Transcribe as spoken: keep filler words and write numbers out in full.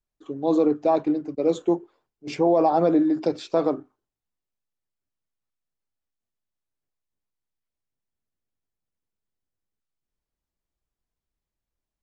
النظري بتاعك اللي انت درسته مش هو العمل اللي انت تشتغله.